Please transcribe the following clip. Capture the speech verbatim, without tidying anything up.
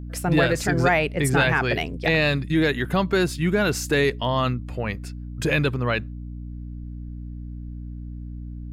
on yes, where to turn exa- right, it's exactly. not happening. Yeah. And you got your compass, you got to stay on point to end up in the right